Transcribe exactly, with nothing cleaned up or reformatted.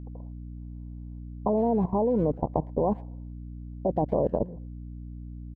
Olen aina halunnut rakastua epätoivoisesti.